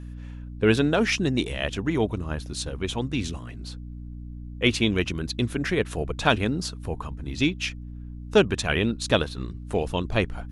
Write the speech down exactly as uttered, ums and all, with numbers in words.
There is a notion in the air to reorganize the service on these lines. eighteen Regiments Infantry at four battalions, four companies each. third Battalion, skeleton, fourth on paper,